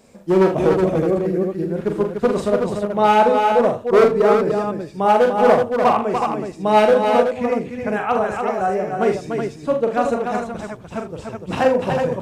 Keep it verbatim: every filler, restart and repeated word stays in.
يوم حيوم حيوم يوم يركب فرد صلاة صلاة مارو قرب يامس مارو قرب ميس مارو كان على إسرائيل ميس صدق كاسر حفظ حفظ حفظ